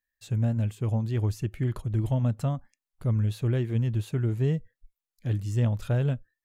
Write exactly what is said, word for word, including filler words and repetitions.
Ce même, elles se rendirent au sépulcre de grand matin, comme le soleil venait de se lever. Elles disaient entre elles,